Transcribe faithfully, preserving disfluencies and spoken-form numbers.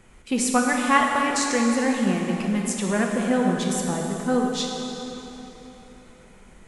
She swung her hat by its strings in her hand and commenced to run up the hill when she spied the coach.